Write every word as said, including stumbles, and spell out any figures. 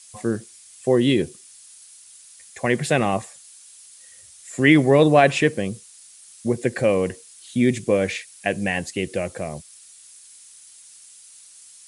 offer for you. twenty percent off, free worldwide shipping with the code HugeBush at manscaped dot com.